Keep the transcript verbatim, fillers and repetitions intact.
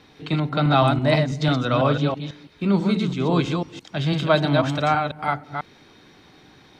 aqui no canal Nerds de Android, e no vídeo de hoje a gente vai demonstrar a